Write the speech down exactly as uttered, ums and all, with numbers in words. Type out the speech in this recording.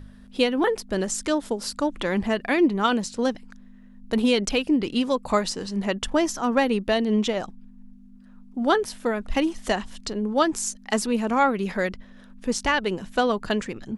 He had once been a skillful sculptor and had earned an honest living, but he had taken to evil courses and had twice already been in jail. Once for a petty theft, and once, as we had already heard, for stabbing a fellow countryman.